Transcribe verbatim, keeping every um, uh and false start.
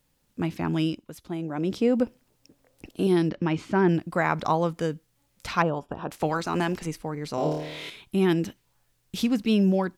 my family was playing Rummikub, and my son grabbed all of the tiles that had fours on them because he's four years old, and he was being more